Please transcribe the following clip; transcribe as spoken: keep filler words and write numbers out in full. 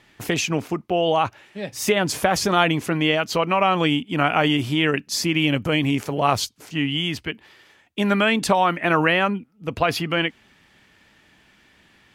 professional footballer. Yeah. Sounds fascinating from the outside. Not only, you know, are you here at City and have been here for the last few years, but in the meantime and around the place you've been at,